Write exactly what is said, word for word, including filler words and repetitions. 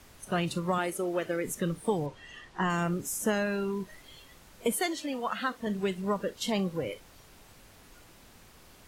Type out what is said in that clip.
it's going to rise or whether it's going to fall. Um, so essentially what happened with Robert Chengwit